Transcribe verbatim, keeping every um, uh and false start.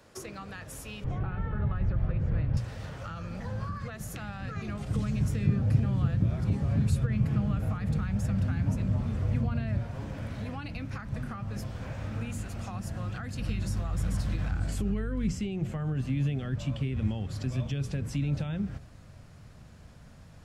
On that seed uh, fertilizer placement, um, less, uh, you know, going into canola. You, you're spraying canola five times sometimes, and you want to you want to impact the crop as least as possible, and R T K just allows us to do that. So where are we seeing farmers using R T K the most? Is it just at seeding time?